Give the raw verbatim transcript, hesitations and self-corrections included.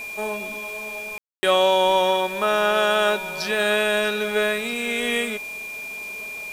قیامت جلوه‌ای